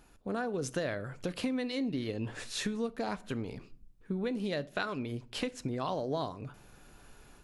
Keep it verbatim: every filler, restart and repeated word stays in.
When I was there, there came an Indian to look after me, who when he had found me, kicked me all along.